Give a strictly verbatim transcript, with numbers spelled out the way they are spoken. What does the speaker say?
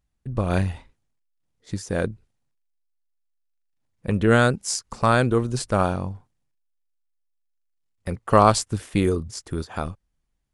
"Goodbye," she said. And Durrance climbed over the stile and crossed the fields to his house.